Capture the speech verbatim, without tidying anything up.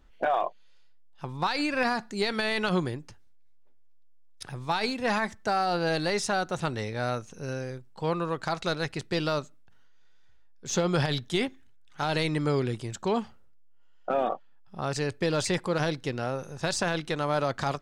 Já. Það væri hægt, ég með eina hugmynd, það væri hægt að leysa þetta þannig að uh, konur og karlar er ekki spilað sömu helgi, það er eini möguleikin, sko. Já. Að það sé spilað sikkura helgina, þessa helgina væri það karl